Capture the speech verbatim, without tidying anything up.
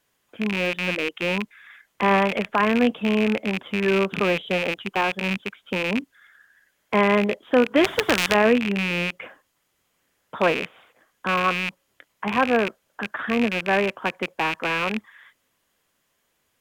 ten years in the making. And it finally came into fruition in two thousand sixteen. And so this is a very unique place. Um, I have a, a kind of a very eclectic background.